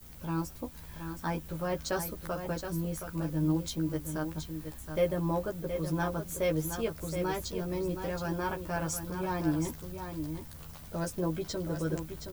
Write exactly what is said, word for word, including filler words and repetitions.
пространство, а и това е част от това, което ние искаме да научим децата. Те да могат да познават себе си, ако знаят, че на мен ми трябва една ръка разстояние, т.е. не обичам да бъда